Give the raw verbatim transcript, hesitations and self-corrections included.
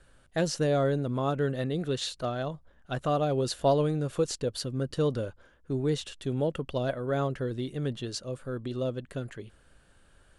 As they are in the modern and English style, I thought I was following the footsteps of Matilda, who wished to multiply around her the images of her beloved country.